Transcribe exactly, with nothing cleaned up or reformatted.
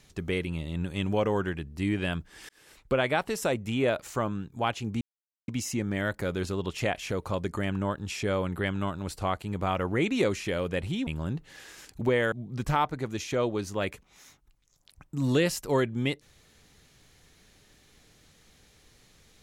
debating in, in what order to do them. But I got this idea from watching B B C America. There's a little chat show called The Graham Norton Show, and Graham Norton was talking about a radio show that he in England, where the topic of the show was like list or admit